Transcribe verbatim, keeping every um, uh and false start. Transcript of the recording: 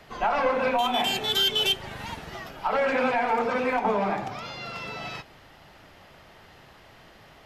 யாராவது ஒருத்தருக்கு வாங்க, அளவு எடுக்கிறதா யாரும் ஒருத்தர் போடுவாங்க.